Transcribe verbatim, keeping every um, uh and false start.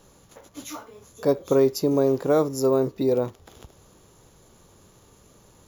как пройти майнкрафт за вампира